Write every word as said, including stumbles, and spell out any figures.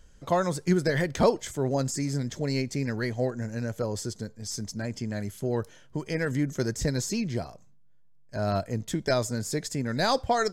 Cardinals, he was their head coach for one season in twenty eighteen, and Ray Horton, an N F L assistant since nineteen ninety-four, who interviewed for the Tennessee job uh, in two thousand sixteen, are now part of